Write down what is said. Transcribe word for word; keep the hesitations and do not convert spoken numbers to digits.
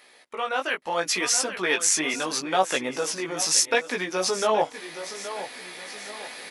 But on other points, he is simply at sea, knows nothing, and doesn't even suspect that he doesn't know.